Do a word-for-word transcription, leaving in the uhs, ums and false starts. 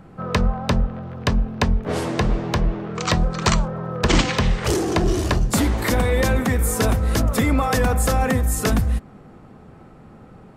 Тихая львица, ты моя царица.